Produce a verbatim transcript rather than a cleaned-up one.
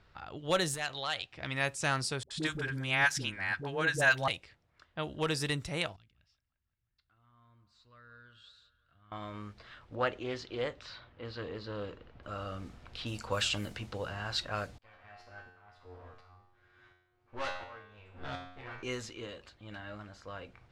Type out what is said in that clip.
Uh, what is that like? I mean, that sounds so stupid of me asking that, but what is that like? Uh, what does it entail, I guess? Um, slurs. Um, what is it? Is a is a um, key question that people ask. Uh, ask that in high school all the time. What are you? What is it? You know, and it's like,